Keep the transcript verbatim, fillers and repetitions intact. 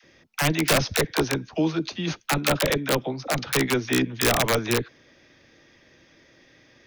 Einige Aspekte sind positiv, andere Änderungsanträge sehen wir aber sehr